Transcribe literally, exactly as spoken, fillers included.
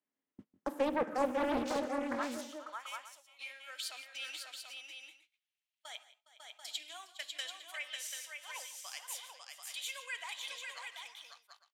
A favorite beverage glass of beer or something, something. But, but, did you know that the phrase, oh, but, did you know where that came from?